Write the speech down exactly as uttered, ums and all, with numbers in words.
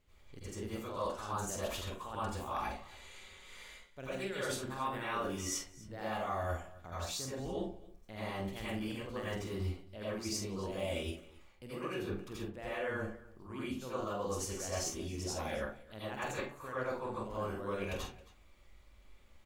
It's a difficult concept to quantify. But I think there are some commonalities that are, are simple and can be implemented every single day in order to, to better reach the level of success that you desire. And that's a critical component we're going to